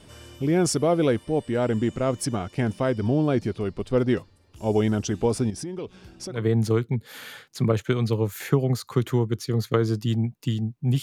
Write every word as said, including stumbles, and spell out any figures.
Liane se bavila i pop i R and B pravcima, a Can't Fight the Moonlight je to i potvrdio. Ovo je inače i posljednji single. Erwähnen sollten, zum Beispiel unsere Führungskultur beziehungsweise die, die nicht